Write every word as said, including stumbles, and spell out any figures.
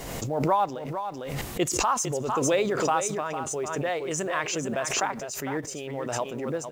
More broadly, more broadly it's possible it's that possible the way you're classifying employees today isn't actually the best practice for your team or the health of your business.